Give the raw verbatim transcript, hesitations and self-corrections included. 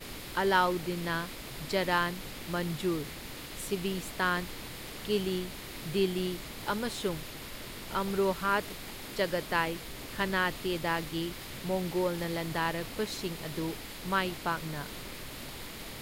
ꯑꯂꯥꯎꯗꯤꯟꯅ ꯖꯔꯥꯟ, ꯃꯟꯖꯨꯔ, ꯁꯤꯚꯤꯁ꯭ꯇꯥꯟ, ꯀꯤꯂꯤ, ꯗꯤꯜꯂꯤ ꯑꯃꯁꯨꯡ ꯑꯝꯔꯣꯍꯥꯗ ꯆꯒꯇꯥꯏ ꯈꯥꯅꯥꯇꯦꯗꯒꯤ ꯃꯣꯡꯒꯣꯜꯅ ꯂꯥꯟꯗꯥꯔꯛꯄꯁꯤꯡ ꯑꯗꯨ ꯃꯥꯏ ꯄꯥꯛꯅ